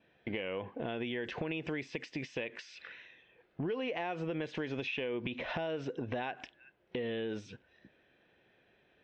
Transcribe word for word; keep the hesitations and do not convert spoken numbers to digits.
ago, uh, the year twenty-three sixty-six, really adds to the mysteries of the show because that is